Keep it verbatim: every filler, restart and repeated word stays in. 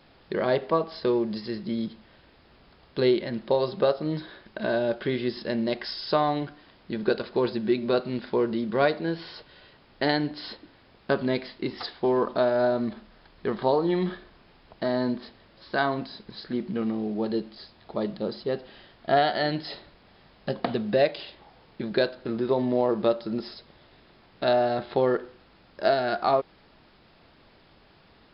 your iPod. So this is the play and pause button, uh, previous and next song. You've got of course the big button for the brightness, and up next is for um, your volume and sound, sleep, don't know what it quite does yet. Uh, and at the back you've got a little more buttons uh, for uh, out